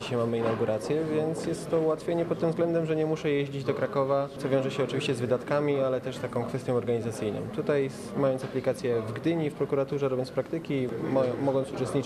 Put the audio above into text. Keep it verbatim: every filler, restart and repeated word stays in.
Dzisiaj mamy inaugurację, więc jest to ułatwienie pod tym względem, że nie muszę jeździć do Krakowa, co wiąże się oczywiście z wydatkami, ale też taką kwestią organizacyjną. Tutaj, mając aplikację w Gdyni, w prokuraturze, robiąc praktyki, mogąc uczestniczyć